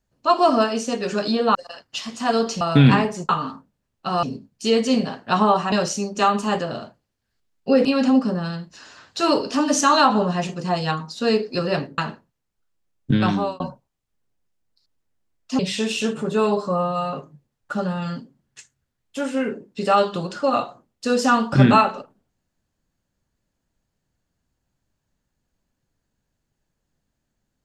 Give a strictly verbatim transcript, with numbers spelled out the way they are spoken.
包括和一些比如说伊朗的菜菜都挺，呃，埃嗯及啊，呃，挺接近的，然后还没有新疆菜的味，因为他们可能就他们的香料和我们还是不太一样，所以有点淡。然嗯后它饮食食谱就和可能就是比较独特，就像 嗯 kebab。